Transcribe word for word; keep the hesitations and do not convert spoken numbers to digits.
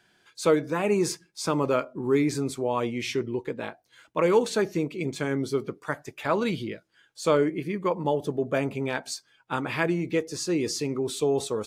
So that is some of the reasons why you should look at that. But I also think in terms of the practicality here. So if you've got multiple banking apps, um, how do you get to see a single source or a